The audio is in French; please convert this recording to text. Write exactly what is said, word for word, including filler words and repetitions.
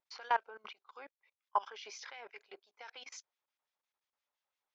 seul album du groupe enregistré avec le guitariste.